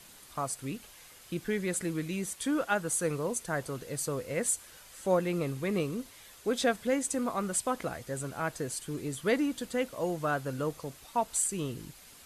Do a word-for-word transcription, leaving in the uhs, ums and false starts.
past week. He previously released two other singles titled S O S, Falling and Winning, which have placed him on the spotlight as an artist who is ready to take over the local pop scene.